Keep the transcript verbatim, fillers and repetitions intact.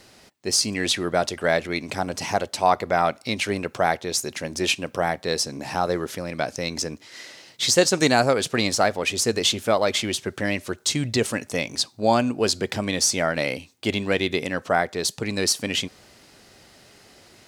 the seniors who were about to graduate and kind of had to talk about entry into practice, the transition to practice, and how they were feeling about things. And she said something I thought was pretty insightful. She said that she felt like she was preparing for two different things. One was becoming a C R N A, getting ready to enter practice, putting those finishing